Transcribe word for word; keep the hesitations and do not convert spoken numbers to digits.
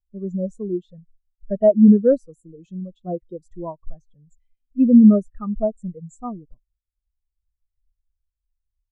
There was no solution, but that universal solution which life gives to all questions, even the most complex and insoluble.